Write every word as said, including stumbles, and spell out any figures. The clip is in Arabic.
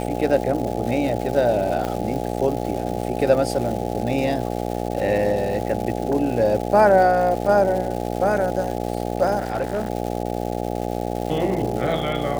في كده كام اغنيه كده عاملين طفولتي، يعني في كده مثلا اغنيه آه كانت بتقول آه، بارا بارا بارادايس بارا، عارفها؟ اوه لا لا لا